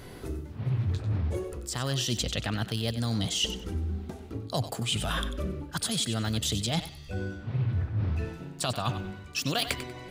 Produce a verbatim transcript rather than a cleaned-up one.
Całe życie czekam na tę jedną mysz. O kuźwa, a co jeśli ona nie przyjdzie? Co to? Sznurek?